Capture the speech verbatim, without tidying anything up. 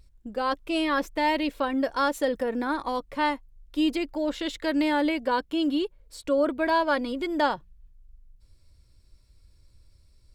गाह्कें आस्तै रिफंड हासल करना औखा ऐ की जे कोशश करने आह्‌ले गाह्कें गी स्टोर बढ़ावा नेईं दिंदा।